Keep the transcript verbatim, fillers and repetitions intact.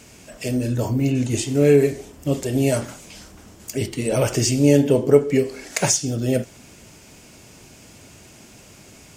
en el dos mil diecinueve no tenía este, abastecimiento propio, casi no tenía